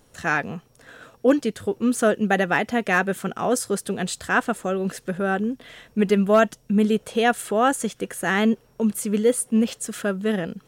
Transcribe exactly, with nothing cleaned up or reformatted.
tragen. Und die Truppen sollten bei der Weitergabe von Ausrüstung an Strafverfolgungsbehörden mit dem Wort Militär vorsichtig sein, um Zivilisten nicht zu verwirren.